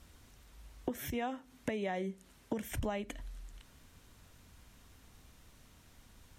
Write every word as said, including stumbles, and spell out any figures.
Wthio, beiau, wrthblaid.